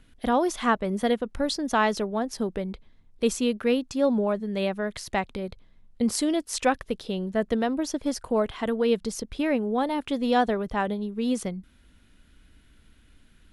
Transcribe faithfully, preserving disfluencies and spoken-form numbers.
It always happens that if a person's eyes are once opened, they see a great deal more than they ever expected, and soon it struck the king that the members of his court had a way of disappearing one after the other without any reason.